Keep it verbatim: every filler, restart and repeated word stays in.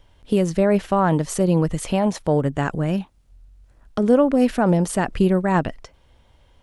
He is very fond of sitting with his hands folded that way. A little way from him sat Peter Rabbit.